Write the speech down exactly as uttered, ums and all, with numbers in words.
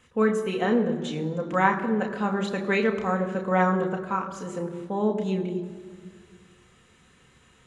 Towards the end of June, the bracken that covers the greater part of the ground of the copse is in full beauty.